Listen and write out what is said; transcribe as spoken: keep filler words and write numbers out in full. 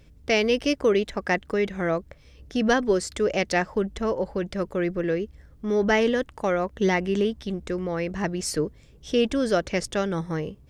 তেনেকে কৰি থকাতকৈ ধৰক কিবা বস্তু এটা শুদ্ধ অশুদ্ধ কৰিবলৈ মোবাইলত কৰক লাগিলেই কিন্তু মই ভাবিছোঁ সেইটো যথেষ্ট নহয়